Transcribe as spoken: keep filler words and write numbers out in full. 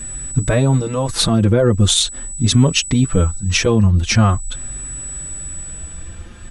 The bay on the north side of Erebus is much deeper than shown on the chart.